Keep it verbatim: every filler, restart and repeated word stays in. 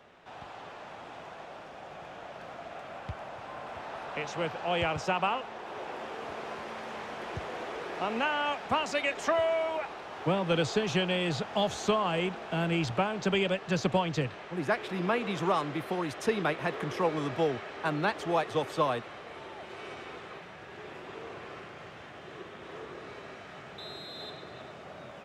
It's with Oyarzabal. And now passing it through. Well, the decision is offside, and he's bound to be a bit disappointed. Well, he's actually made his run before his teammate had control of the ball, and that's why it's offside.